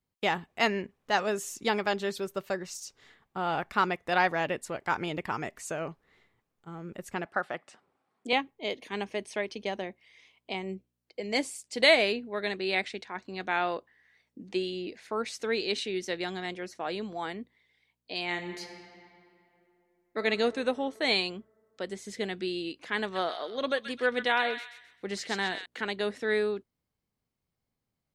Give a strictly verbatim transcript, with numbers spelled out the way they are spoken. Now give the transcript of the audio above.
Yeah, and that was Young Avengers was the first uh, comic that I read. It's what got me into comics, so um, it's kind of perfect. Yeah, it kind of fits right together. And in this, today, we're going to be actually talking about the first three issues of Young Avengers Volume one, and we're going to go through the whole thing, but this is going to be kind of a, a little bit deeper of a dive. We're just going to kind of go through